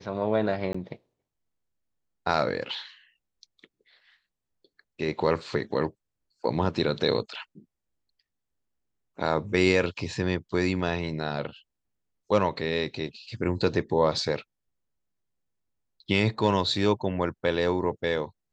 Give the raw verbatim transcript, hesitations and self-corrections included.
somos buena gente. A ver, ¿qué, cuál fue? ¿Cuál? Vamos a tirarte otra. A ver, ¿qué se me puede imaginar? Bueno, ¿qué, qué, qué pregunta te puedo hacer? ¿Quién es conocido como el Pelé europeo?